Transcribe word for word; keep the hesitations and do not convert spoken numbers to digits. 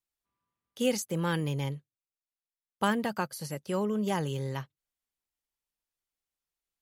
Kirsti Manninen. Panda kaksoset joulun jäljillä.